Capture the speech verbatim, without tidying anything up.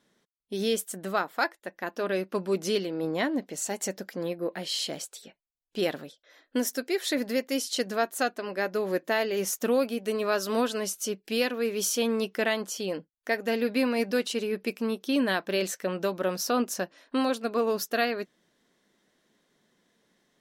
Есть два факта, которые побудили меня написать эту книгу о счастье. Первый. Наступивший в две тысячи двадцатом году в Италии строгий до невозможности первый весенний карантин, когда любимые дочерью пикники на апрельском добром солнце можно было устраивать